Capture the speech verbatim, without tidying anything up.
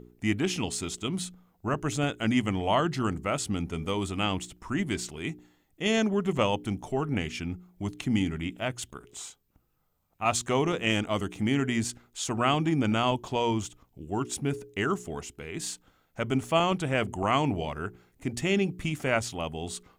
The additional systems represent an even larger investment than those announced previously and were developed in coordination with community experts. Oscoda and other communities surrounding the now closed Wurtsmith Air Force Base have been found to have groundwater containing P FAS levels